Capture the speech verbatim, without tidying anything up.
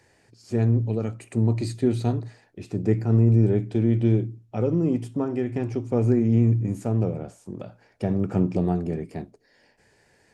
Zen olarak tutunmak istiyorsan işte dekanıydı, rektörüydü. Aranı iyi tutman gereken çok fazla iyi insan da var aslında. Kendini kanıtlaman gereken.